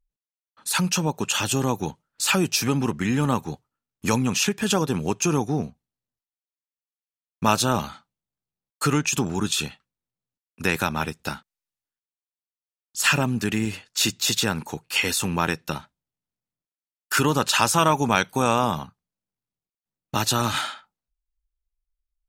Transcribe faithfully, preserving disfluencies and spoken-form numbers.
상처받고 좌절하고 사회 주변부로 밀려나고 영영 실패자가 되면 어쩌려고? 맞아. 그럴지도 모르지. 내가 말했다. 사람들이 지치지 않고 계속 말했다. 그러다 자살하고 말 거야. 맞아.